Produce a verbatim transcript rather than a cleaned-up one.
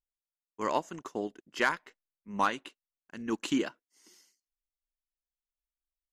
were often called Jack, Mike, and Nokia.